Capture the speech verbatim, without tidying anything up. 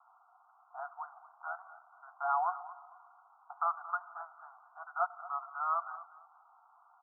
as we study this hour. I certainly appreciate the introduction, Brother Dub, and